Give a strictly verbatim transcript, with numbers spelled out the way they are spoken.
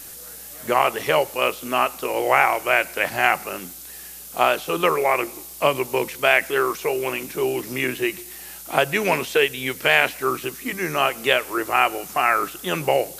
God help us not to allow that to happen. Uh, so there are a lot of other books back there, soul winning tools, music. I do want to say to you pastors, if you do not get revival fires in bulk,